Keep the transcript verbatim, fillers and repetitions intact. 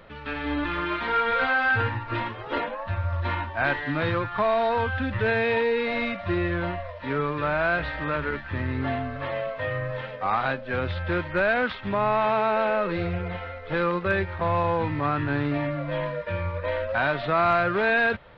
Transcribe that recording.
At mail call today, dear, your last letter came. I just stood there smiling till they called my name. As I read